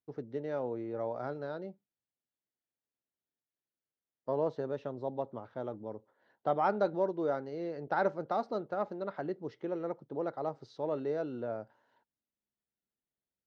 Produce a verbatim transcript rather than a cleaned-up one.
يشوف الدنيا ويروّقها لنا يعني؟ خلاص يا باشا نضبّط مع خالك برضه. طَب عندك برضه يعني إيه، أنت عارف أنت أصلًا تعرف إن أنا حلّيت مشكلة اللي أنا كنت باقول لك عليها في الصالة اللي هي ال